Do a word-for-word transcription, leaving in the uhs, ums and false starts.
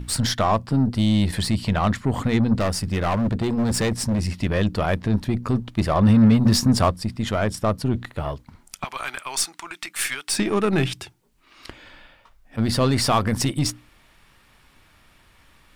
Staaten, die für sich in Anspruch nehmen, dass sie die Rahmenbedingungen setzen, wie sich die Welt weiterentwickelt. Bis anhin mindestens hat sich die Schweiz da zurückgehalten. Aber eine Außenpolitik führt sie oder nicht? Ja, wie soll ich sagen, sie ist